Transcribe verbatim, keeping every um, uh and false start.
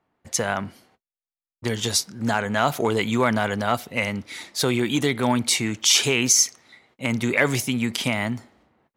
that um, they're just not enough, or that you are not enough. And so you're either going to chase and do everything you can